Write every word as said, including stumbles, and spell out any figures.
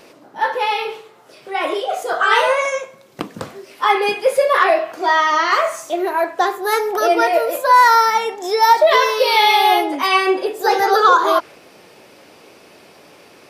Okay, ready? So I I made this in art class. In art class, then look what's inside. Chuckins! And it's like a little hot.